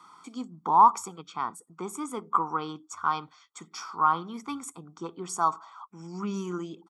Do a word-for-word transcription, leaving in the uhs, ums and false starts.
to give boxing a chance. This is a great time to try new things and get yourself really